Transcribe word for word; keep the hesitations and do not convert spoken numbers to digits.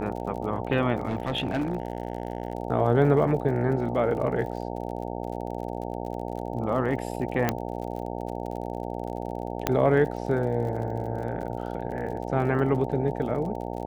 طب لو كده ما ما ينفعش نقلل؟ لو قللنا بقى ممكن ننزل بقى للار اكس. الار اكس كام؟ الار اكس استنى نعمل له بوتل نيك الاول.